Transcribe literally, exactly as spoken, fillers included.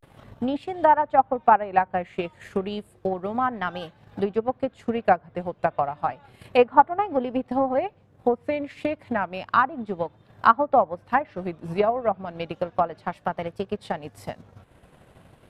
নিশিন্দারা চকরপাড়া এলাকায় শেখ শরীফ ও রোমান নামে দুই যুবককে ছুরিকাঘাতে হত্যা করা হয়। এই ঘটনায় গুলিবিদ্ধ হয়ে হোসেন শেখ নামে আরেক যুবক আহত অবস্থায় শহীদ জিয়াউর রহমান মেডিকেল কলেজ হাসপাতালে চিকিৎসা নিচ্ছেন।